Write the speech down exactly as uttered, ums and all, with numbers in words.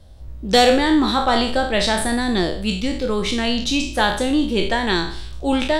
दरम्यान महापालिका प्रशासनानं विद्युत रोषणाईची चाचणी घेताना उलटा